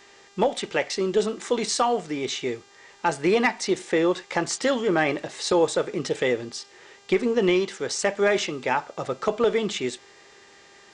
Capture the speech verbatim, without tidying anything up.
Multiplexing doesn't fully solve the issue, as the inactive field can still remain a source of interference, giving the need for a separation gap of a couple of inches.